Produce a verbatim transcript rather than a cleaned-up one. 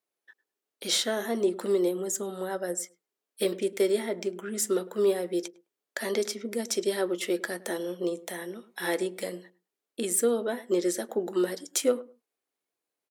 Eshaaha n'ikumi n'emwe z'omumwabazi, empeta eri aha digurizi makumi abiri kandi ekibiga kiri aha bucweka ataano n'itaano ahari igana. Eizooba niriza kuguma rityo.